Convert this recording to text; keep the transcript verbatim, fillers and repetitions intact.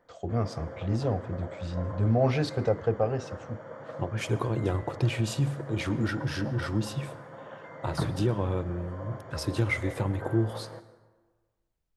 Trop bien, c'est un plaisir en fait de cuisiner. De manger ce que tu as préparé, c'est fou. En fait, je suis d'accord, il y a un côté jouissif, jou- jou- jou- jouissif à se dire, euh, à se dire, je vais faire mes courses,